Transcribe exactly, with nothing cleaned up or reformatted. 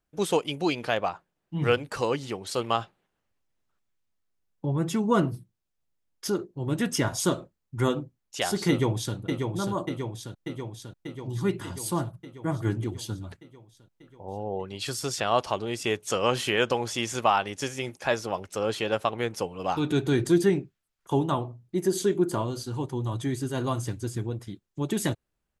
不说应不应该吧，嗯，人可以永生吗？我们就问，这我们就假设人是可以假设，永生的，那么你会打算让人永生吗？哦，你就是想要讨论一些哲学的东西是吧？你最近开始往哲学的方面走了吧？对对对，最近头脑一直睡不着的时候，头脑就一直在乱想这些问题，我就想